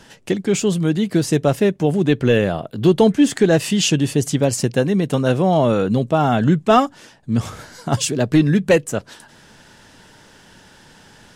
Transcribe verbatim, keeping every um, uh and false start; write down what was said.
Quelque chose me dit que c'est pas fait pour vous déplaire. D'autant plus que l'affiche du festival cette année met en avant euh, non pas un lupin, mais je vais l'appeler une lupette.